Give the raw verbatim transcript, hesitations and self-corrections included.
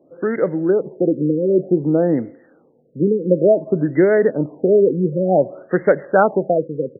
fruit of lips that acknowledge His name. Do not neglect to do good and share what you have, for such sacrifices are